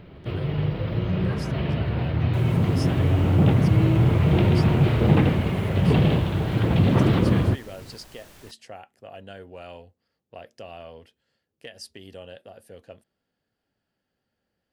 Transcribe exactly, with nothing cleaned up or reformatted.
Just get this track that I know well, like dialed, get a speed on it that I feel comfortable.